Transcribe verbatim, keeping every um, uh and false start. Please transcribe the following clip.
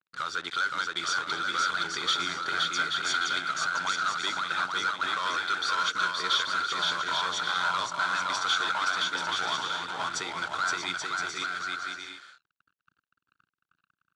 Az egyik legmegbízhatóbb visszanézési rendszernek számít a mai napig, de hát ezeknek a többszörös mentésnek az nem biztos, hogy arányban van a cégnek a cégi.